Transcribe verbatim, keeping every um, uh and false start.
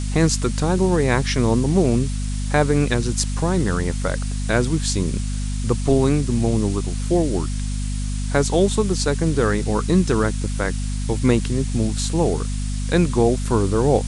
hence the tidal reaction on the Moon having as its primary effect, as we've seen, the pulling the Moon a little forward, has also the secondary or indirect effect of making it move slower and go further off.